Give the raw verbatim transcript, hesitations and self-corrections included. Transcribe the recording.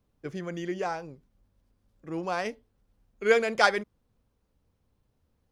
เดี๋ยวพิมพ์วันนี้หรือยังรู้ไหมเรื่องนั้นกลายเป็น